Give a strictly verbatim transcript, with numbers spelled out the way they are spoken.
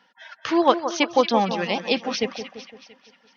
pour ses protons en violet et pour ses protons.